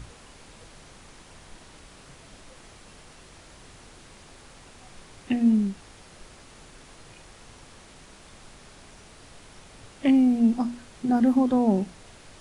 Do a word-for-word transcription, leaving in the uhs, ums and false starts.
うん。ええ、あ、なるほど。